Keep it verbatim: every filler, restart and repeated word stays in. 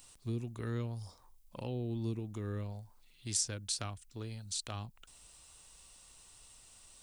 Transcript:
"Little girl, oh, little girl," he said softly and stopped.